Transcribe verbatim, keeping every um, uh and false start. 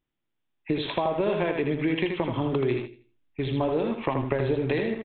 His father had immigrated from Hungary, his mother from present-day